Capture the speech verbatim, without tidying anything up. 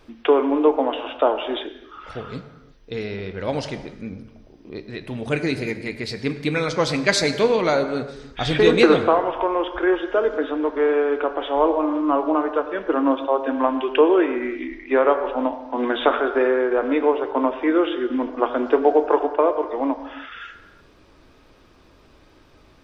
Y todo el mundo como asustado, sí, sí. Joder. Eh, pero vamos, que eh, tu mujer que dice que, que, que se tiemblan las cosas en casa y todo, la, ¿has sentido sí, miedo? Sí, estábamos con los críos y tal y pensando que, que ha pasado algo en alguna habitación, pero no, estaba temblando todo y, y ahora, pues bueno, con mensajes de, de amigos, de conocidos y bueno, la gente un poco preocupada porque, bueno,